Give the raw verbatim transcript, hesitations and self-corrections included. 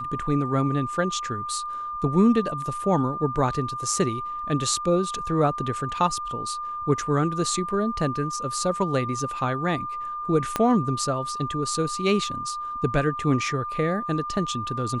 between the Roman and French troops, the wounded of the former were brought into the city and disposed throughout the different hospitals, which were under the superintendence of several ladies of high rank, who had formed themselves into associations, the better to ensure care and attention to those